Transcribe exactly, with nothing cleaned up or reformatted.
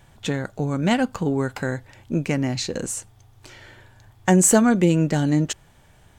or medical worker Ganesha's. And some are being done in